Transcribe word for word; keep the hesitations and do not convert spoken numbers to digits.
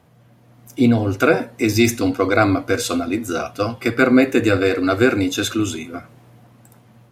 Inoltre, esiste un programma personalizzato che permette di avere una vernice esclusiva.